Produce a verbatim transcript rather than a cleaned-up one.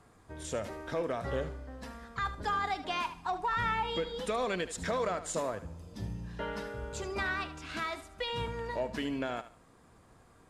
Sir, cold out there. I've gotta get away. But darling, it's cold outside. Tonight has been... I've been, uh...